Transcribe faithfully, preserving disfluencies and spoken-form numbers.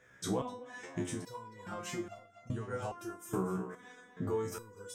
as well, and she was telling me how she yoga helped her for going through her